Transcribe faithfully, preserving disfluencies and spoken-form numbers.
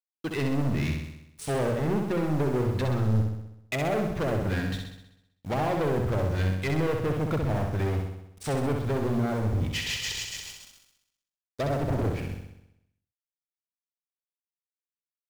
Andy for anything that was done as president, while they were president, in their official capacity, for which they were not impeached. That's the position.